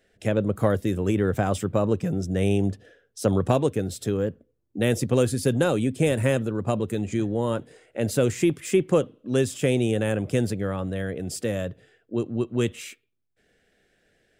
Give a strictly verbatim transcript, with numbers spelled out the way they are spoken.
Kevin McCarthy, the leader of House Republicans, named some Republicans to it. Nancy Pelosi said, no, you can't have the Republicans you want. And so she she put Liz Cheney and Adam Kinzinger on there instead, w- w- which